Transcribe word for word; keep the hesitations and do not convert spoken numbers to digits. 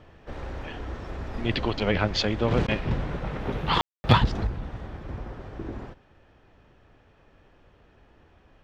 You need to go to the right hand side of it, mate. Oh, bastard.